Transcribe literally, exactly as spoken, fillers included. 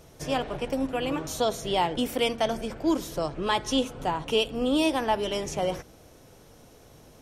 Porque este es un problema social y frente a los discursos machistas que niegan la violencia de género,